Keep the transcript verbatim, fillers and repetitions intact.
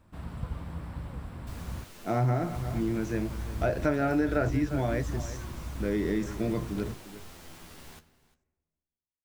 Ajá, mismo ese. Ah, también hablan del racismo a veces. Lo he, he visto como capturas.